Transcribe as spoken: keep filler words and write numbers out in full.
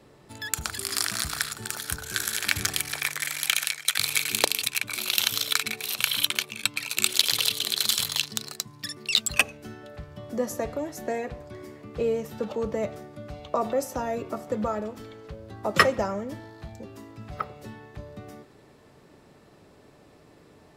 The second step is to put the upper side of the bottle upside down.